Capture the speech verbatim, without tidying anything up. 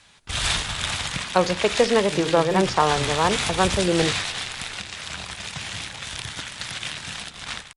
Els efectes negatius del gran salt endavant es van seguir manifestant.